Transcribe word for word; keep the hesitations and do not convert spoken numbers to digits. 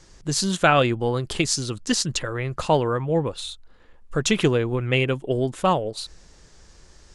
This is valuable in cases of dysentery and cholera morbus, particularly when made of old fowls.